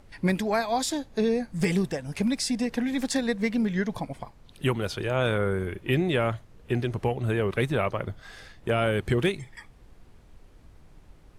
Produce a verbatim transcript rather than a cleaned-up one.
Men du er også øh, veluddannet. Kan man ikke sige det? Kan du lige fortælle lidt, hvilket miljø du kommer fra? Jo, men altså, jeg, øh, inden jeg endte ind på Borgen, havde jeg jo et rigtigt arbejde. Jeg er P H D.